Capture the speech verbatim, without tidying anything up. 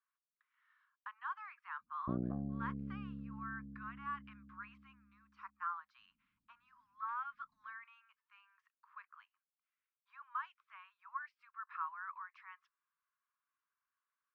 Another example, let's say you're good at embracing new technology and you love learning things quickly. You might say your superpower or trans...